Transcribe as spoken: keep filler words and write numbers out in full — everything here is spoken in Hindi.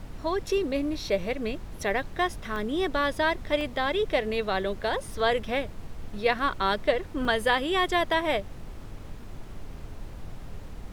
हो ची मिन्ह शहर में सड़क का स्थानीय बाजार खरीदारी करने वालों का स्वर्ग है। यहाँ आकर मज़ा ही आ जाता है।